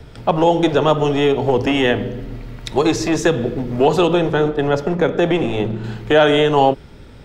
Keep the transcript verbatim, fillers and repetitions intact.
अब लोगों की जमा पूंजी होती है, वो इस चीज़ से बहुत से लोग तो इन्वेस्टमेंट करते भी नहीं है कि यार ये नो